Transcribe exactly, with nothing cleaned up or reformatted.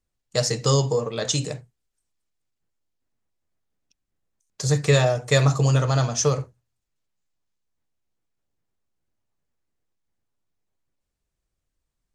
y hace todo por la chica. Entonces queda, queda más como una hermana mayor.